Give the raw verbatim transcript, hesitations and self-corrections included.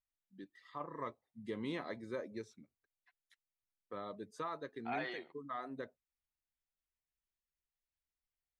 بتحرك جميع اجزاء جسمك، فبتساعدك ان انت أيوه. يكون عندك